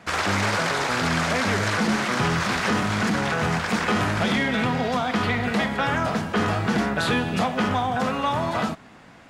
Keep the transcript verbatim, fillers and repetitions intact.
Thank you. You know I can't be found sitting home all alone.